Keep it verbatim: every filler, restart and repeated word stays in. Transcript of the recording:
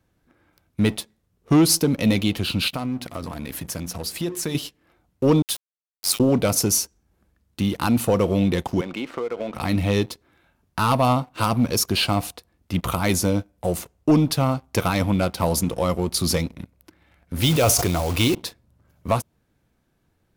mit höchstem energetischen Stand, also ein Effizienzhaus vierzig, und so, dass es die Anforderungen der Q N G-Förderung einhält, aber haben es geschafft, die Preise auf unter dreihunderttausend Euro zu senken. Wie das genau geht, was